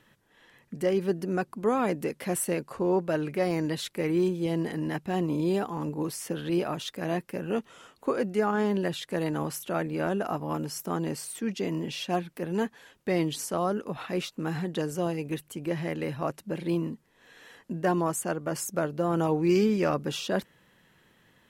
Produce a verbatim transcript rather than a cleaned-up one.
ديفيد مكبرايد کسی کو بلگه لشکری نپانی آنگو سری آشکره کرد که ادعای لشکر استرالیا لافغانستان سوجن شر کرنه پنج سال و هشت ماه جزای گرتیگه لحات برین. دما سربست بردانوی یا به شرط